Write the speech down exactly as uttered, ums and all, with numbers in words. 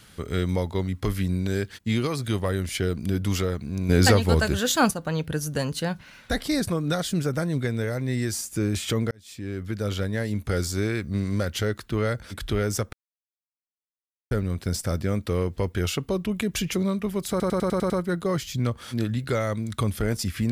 mogą i powinny i rozgrywają się duże Dla zawody. Dla niego także szansa, panie prezydencie. Tak jest. No, naszym zadaniem generalnie jest ściągać wydarzenia, imprezy, mecze, które, które zapełnią ten stadion, to po pierwsze. Po drugie przyciągną do Wrocławia gości. No, Liga Konferencji Finału